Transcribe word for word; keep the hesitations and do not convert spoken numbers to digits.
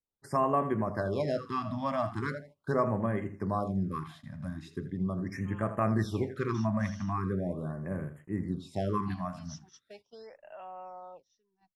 Sağlam bir materyal. Hatta duvara atarak kıramama ihtimalin var. Ya da işte bilmem üçüncü kattan düşürüp kırılmama ihtimali var yani. Evet. İlginç. Sağlam bir malzeme. İlginçmiş. Peki, eee,